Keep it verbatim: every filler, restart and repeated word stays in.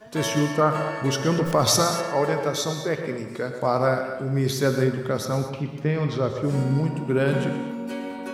Está buscando passar a orientação técnica para o Ministério da Educação, que tem um desafio muito grande